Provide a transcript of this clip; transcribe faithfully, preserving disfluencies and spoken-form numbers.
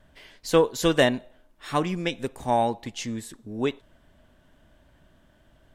So, so then, how do you make the call to choose which